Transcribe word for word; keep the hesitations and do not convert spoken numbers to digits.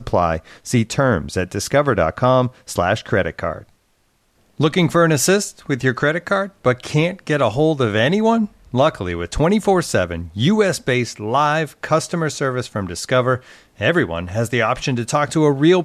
apply. See terms at discover.com slash credit card. Looking for an assist with your credit card but can't get a hold of anyone? Luckily, with twenty-four seven U S-based live customer service from Discover, everyone has the option to talk to a real